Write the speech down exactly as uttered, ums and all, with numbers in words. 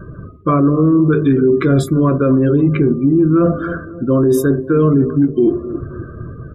Palombe et le casse-noix d'Amérique vivent dans les secteurs les plus hauts.